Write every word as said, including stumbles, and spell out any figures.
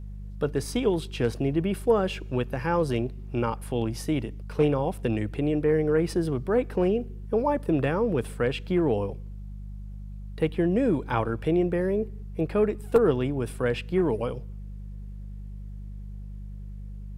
But the seals just need to be flush with the housing, not fully seated. Clean off the new pinion bearing races with brake clean and wipe them down with fresh gear oil. Take your new outer pinion bearing and coat it thoroughly with fresh gear oil.